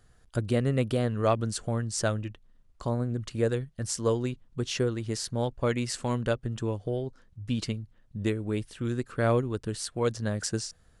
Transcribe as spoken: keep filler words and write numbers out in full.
Again and again Robin's horn sounded, calling them together, and slowly but surely his small parties formed up into a whole, beating their way through the crowd with their swords and axes.